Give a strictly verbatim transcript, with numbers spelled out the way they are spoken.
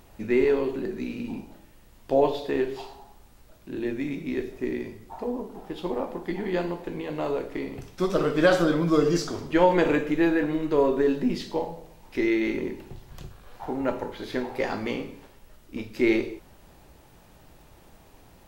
videos, le di pósters, le di este, todo lo que sobraba, porque yo ya no tenía nada que... ¿Tú te retiraste del mundo del disco? Yo me retiré del mundo del disco, que fue una profesión que amé y que